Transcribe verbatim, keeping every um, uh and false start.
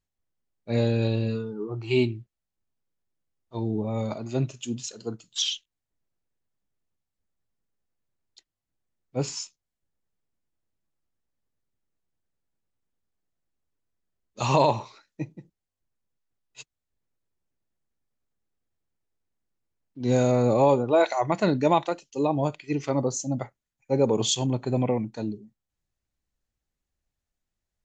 آه وجهين، او ادفانتج وديس ادفانتج. بس اه. يا اه لا، عامة الجامعة بتاعتي بتطلع مواهب كتير، فانا بس انا محتاج ابقى ارصهم لك كده مرة ونتكلم.